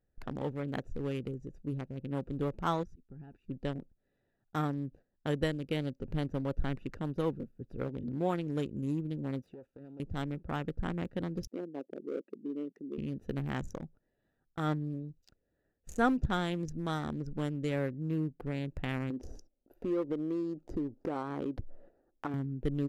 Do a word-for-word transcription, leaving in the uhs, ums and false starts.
come over and that's the way it is. If we have like an open door policy, perhaps you don't. Um, uh, then again, it depends on what time she comes over. If it's early in the morning, late in the evening, when it's your family time and private time, I can understand that. That there could be an inconvenience and a hassle. Um, sometimes moms, when they're new grandparents, feel the need to guide um, the new